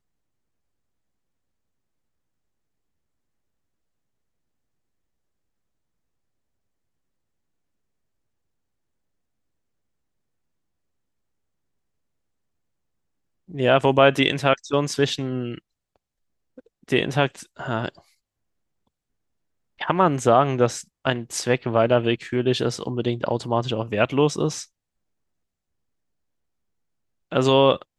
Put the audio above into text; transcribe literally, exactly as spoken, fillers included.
Ja, wobei die Interaktion zwischen die Interakt äh, kann man sagen, dass ein Zweck, weil er willkürlich ist, unbedingt automatisch auch wertlos ist? Also